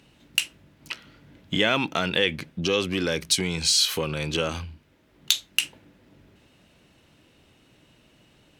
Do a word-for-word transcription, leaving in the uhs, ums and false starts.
Yam and egg just be like twins for Naija.